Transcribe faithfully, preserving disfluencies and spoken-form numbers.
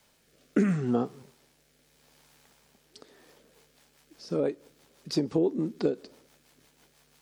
So I, it's important that